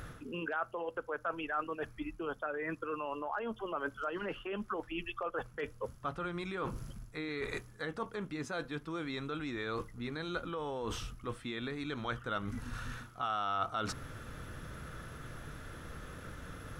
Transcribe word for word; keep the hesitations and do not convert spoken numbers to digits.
un gato te puede estar mirando, un espíritu está adentro, no, no hay un fundamento, no hay un ejemplo bíblico al respecto. Pastor Emilio, eh, esto empieza, yo estuve viendo el video, vienen los, los fieles y le muestran a, al